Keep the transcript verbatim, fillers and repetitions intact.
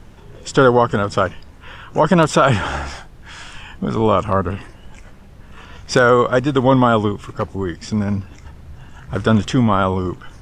started walking outside. Walking outside was a lot harder. So I did the one mile loop for a couple of weeks, and then I've done the two mile loop.